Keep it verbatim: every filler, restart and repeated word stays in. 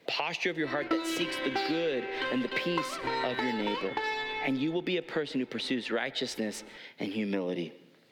Posture of your heart that seeks the good and the peace of your neighbor. And you will be a person who pursues righteousness and humility.